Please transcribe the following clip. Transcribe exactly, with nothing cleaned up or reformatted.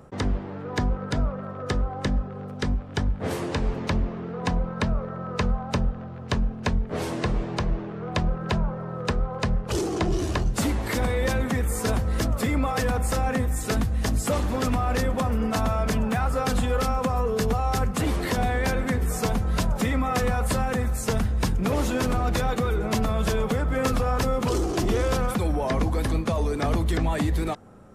Дикая львица, ты моя царица, сок мой марихуана меня зачаровала. Дикая львица, ты моя царица, нужен алкоголь, но же выпьем за любовь. Yeah. Снова ругань, скандалы на руки мои, ты на...